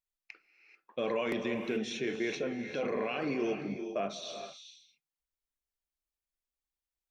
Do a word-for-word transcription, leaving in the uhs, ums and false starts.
Yr oeddynt yn sefyll yn dyrau o gwmpas.